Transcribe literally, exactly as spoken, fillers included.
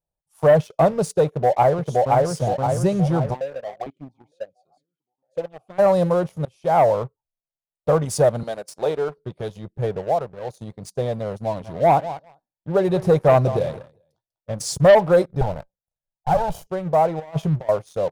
fresh, unmistakable Irish Irish zings your brain and awakens your senses. So when you finally emerge from the shower, thirty-seven minutes later, because you pay the water bill so you can stay in there as long as you want, you're ready to take on the day and smell great doing it. Irish Spring Body Wash and Bar Soap.